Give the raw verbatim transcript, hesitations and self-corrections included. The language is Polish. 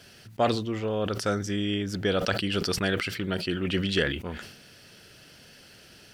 Bardzo dużo recenzji zbiera takich, że to jest najlepszy film, jaki ludzie widzieli.